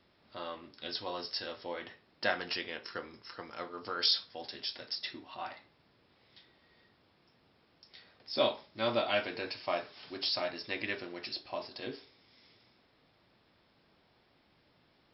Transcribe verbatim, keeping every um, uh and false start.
um, as well as to avoid damaging it from, from a reverse voltage that's too high. So, now that I've identified which side is negative and which is positive,